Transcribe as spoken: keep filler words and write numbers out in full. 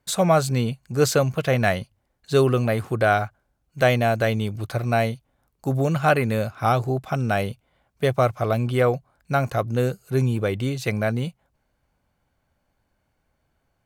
"समाजनि गोसोम फोथायनाय, जौ लोंनाय हुदा, दायना-दायनी बुथारनाय, गुबुन हारिनो हा-हु फान्नाय, बेफार-फालांगियाव नांथाबनो रोङिबायदि जेंनानि